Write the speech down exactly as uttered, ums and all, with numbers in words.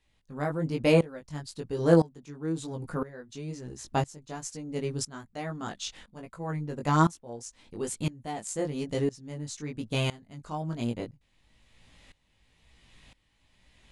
The Reverend Debater attempts to belittle the Jerusalem career of Jesus by suggesting that he was not there much, when according to the Gospels, it was in that city that his ministry began and culminated.